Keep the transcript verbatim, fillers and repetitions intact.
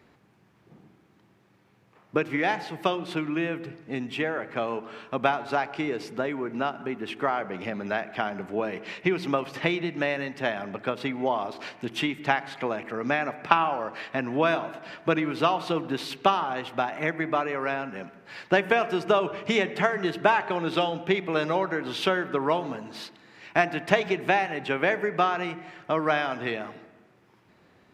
But if you ask the folks who lived in Jericho about Zacchaeus, they would not be describing him in that kind of way. He was the most hated man in town because he was the chief tax collector, a man of power and wealth. But he was also despised by everybody around him. They felt as though he had turned his back on his own people in order to serve the Romans and to take advantage of everybody around him.